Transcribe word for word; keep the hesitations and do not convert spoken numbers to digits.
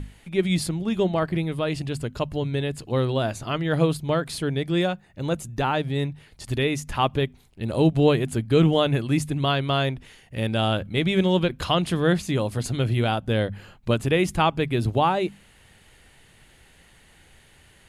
give you some legal marketing advice in just a couple of minutes or less. I'm your host, Mark Cerniglia, and let's dive in to today's topic. And oh boy, it's a good one, at least in my mind, and uh, maybe even a little bit controversial for some of you out there. But today's topic is why